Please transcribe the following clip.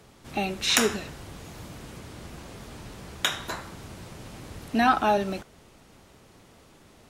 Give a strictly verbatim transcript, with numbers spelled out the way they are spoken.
and sugar. Now I will mix.